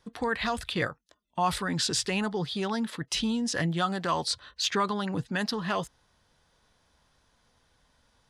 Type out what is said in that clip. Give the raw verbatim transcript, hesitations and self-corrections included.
Support Healthcare, offering sustainable healing for teens and young adults struggling with mental health.